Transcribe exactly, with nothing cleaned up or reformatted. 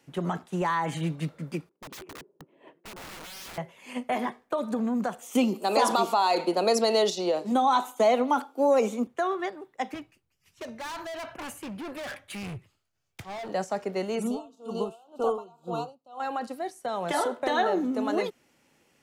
de maquiagem, de, de, de... Era todo mundo assim, na sabe? Mesma vibe, na mesma energia. Nossa, era uma coisa. Então, a gente chegava, era para se divertir. Olha só que delícia. Muito gostoso. Com ela, então, é uma diversão. É então, super... Então, tem uma...